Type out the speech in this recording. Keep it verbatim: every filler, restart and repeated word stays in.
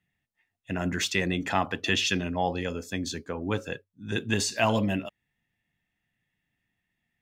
and understanding competition and all the other things that go with it. Th- this element